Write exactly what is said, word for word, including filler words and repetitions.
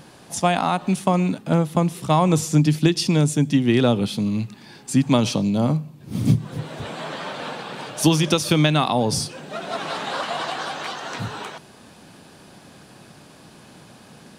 zwei Arten von, äh, von Frauen. Das sind die Flittchen, das sind die wählerischen. Sieht man schon, ne? So sieht das für Männer aus.